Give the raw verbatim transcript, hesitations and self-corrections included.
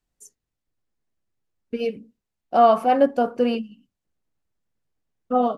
بيب- اه فن التطريز. اه